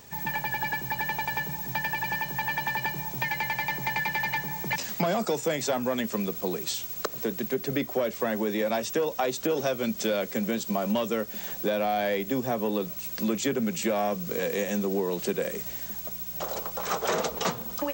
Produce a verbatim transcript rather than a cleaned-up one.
My uncle thinks I'm running from the police, to, to, to be quite frank with you, and I still, I still haven't uh, convinced my mother that I do have a le legitimate job in the world today.